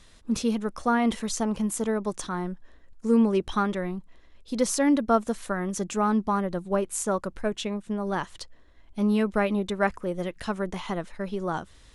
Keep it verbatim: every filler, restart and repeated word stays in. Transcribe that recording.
When he had reclined for some considerable time, gloomily pondering, he discerned above the ferns a drawn bonnet of white silk approaching from the left, and Eobright knew directly that it covered the head of her he loved.